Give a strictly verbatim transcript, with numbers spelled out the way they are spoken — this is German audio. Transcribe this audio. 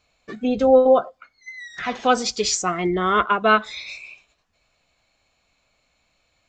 wie du halt vorsichtig sein, ne? Aber